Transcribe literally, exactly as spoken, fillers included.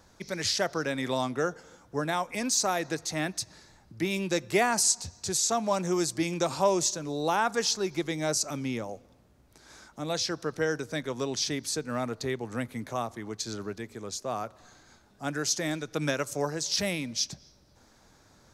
keeping a shepherd any longer. We're now inside the tent, being the guest to someone who is being the host and lavishly giving us a meal. Unless you're prepared to think of little sheep sitting around a table drinking coffee, which is a ridiculous thought, understand that the metaphor has changed.